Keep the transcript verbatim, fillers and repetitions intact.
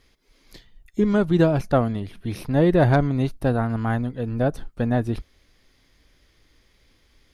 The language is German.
Immer wieder erstaunlich, wie schnell der Herr Minister seine Meinung ändert, wenn er sich